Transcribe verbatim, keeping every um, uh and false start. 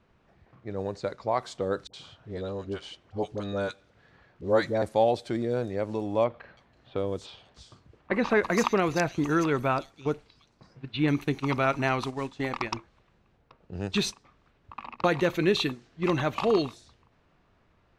you know, once that clock starts, you know, just hoping that the right guy falls to you and you have a little luck. So it's. I guess I, I guess when I was asking earlier about what the G M thinking about now as a world champion, mm-hmm. just by definition, you don't have holes